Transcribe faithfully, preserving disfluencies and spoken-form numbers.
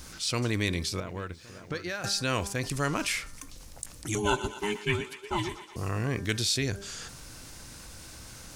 So many meanings to that word. But yes, no, thank you very much. You're welcome. All right, good to see you.